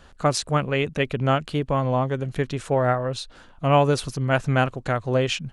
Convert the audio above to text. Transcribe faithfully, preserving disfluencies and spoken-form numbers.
Consequently, they could not keep on longer than fifty-four hours, and all this was a mathematical calculation.